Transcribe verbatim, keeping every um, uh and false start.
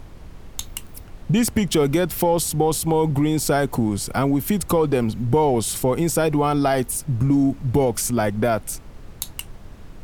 This picture get four small small green circles and we fit call them balls for inside one light blue box like that.